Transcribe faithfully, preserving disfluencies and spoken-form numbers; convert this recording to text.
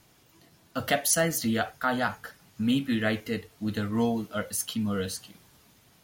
A capsized kayak may be righted with a roll or Eskimo rescue.